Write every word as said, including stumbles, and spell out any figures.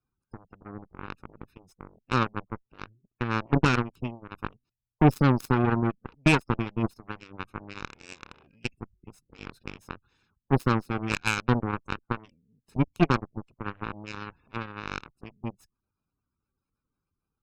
Det beror på att det finns någon även borta. Men där är kring i alla fall. Och sen så gör de dels det är bostadsvägarna som är riktigt missnöjd, ska jag säga. Och sen så är det även då att man trycker väldigt mycket på det här med att